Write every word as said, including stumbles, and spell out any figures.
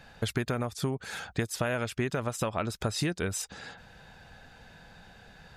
später noch zu. Jetzt zwei Jahre später, was da auch alles passiert ist.